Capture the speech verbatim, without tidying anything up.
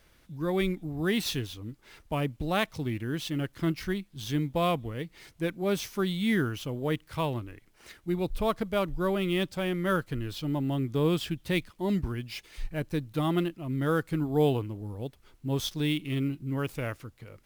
growing racism by black leaders in a country, Zimbabwe, that was for years a white colony. We will talk about growing anti-Americanism among those who take umbrage at the dominant American role in the world, mostly in North Africa.